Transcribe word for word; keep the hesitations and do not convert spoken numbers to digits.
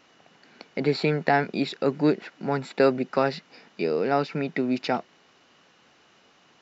at the same time it's A good monster because IT allows me to reach out